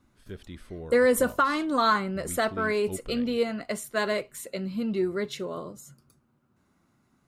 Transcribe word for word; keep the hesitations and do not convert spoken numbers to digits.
fifty-four. There is a fine line that separates opening. Indian aesthetics and Hindu rituals.